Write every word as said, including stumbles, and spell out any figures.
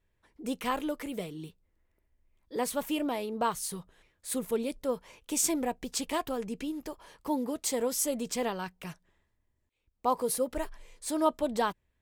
di Carlo Crivelli. La sua firma è in basso, sul foglietto che sembra appiccicato al dipinto con gocce rosse di cera lacca. Poco sopra sono appoggiate